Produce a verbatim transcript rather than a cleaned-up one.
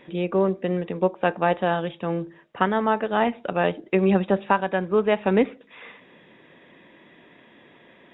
Diego und bin mit dem Rucksack weiter Richtung Panama gereist, aber ich, irgendwie habe ich das Fahrrad dann so sehr vermisst.